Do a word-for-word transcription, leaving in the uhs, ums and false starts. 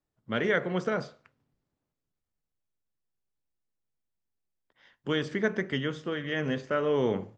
María, ¿cómo estás? Pues fíjate que yo estoy bien, he estado